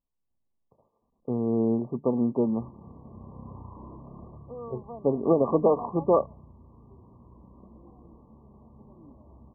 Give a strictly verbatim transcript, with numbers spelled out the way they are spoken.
Eh, el Super Nintendo. Uh, el bueno, Super, bueno, junto, junto,